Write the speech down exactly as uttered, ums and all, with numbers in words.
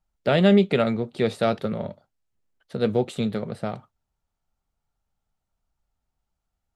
ダイナミックな動きをした後の、例えばボクシングとかもさ、